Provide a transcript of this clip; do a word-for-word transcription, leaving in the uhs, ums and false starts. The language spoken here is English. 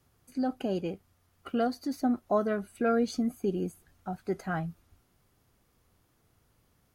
It is located close to some other flourishing cities of the time.